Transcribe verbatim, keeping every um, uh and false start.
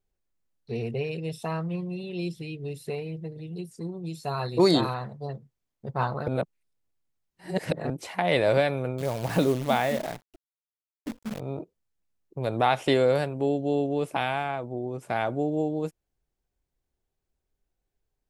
เดเดเมซามินิลิซิมิเซนลิลิซูมิซาลิอุ้ยซาเพื่อนไม่ฟังว่ามันมันใช่เหรอเพื่อนมันของมารูนไฟว์อ่ะมันเหมือนบราซิลเพื่อนบูบูบูซาบูซาบูบูบู